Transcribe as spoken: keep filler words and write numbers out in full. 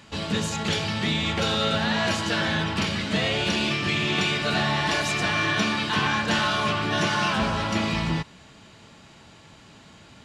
This could be the last time, maybe the last time, I don't know.